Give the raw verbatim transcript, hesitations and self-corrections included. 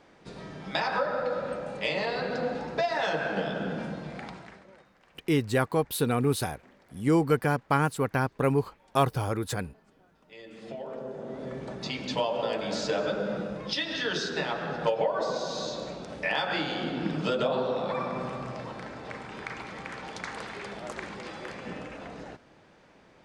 Maverick and Ben. ए ज्याकोब्सन अनुसार योगका पाँचवटा प्रमुख अर्थहरू छन्। In fourth, Team twelve ninety-seven, Ginger Snap the horse, Abby the dog.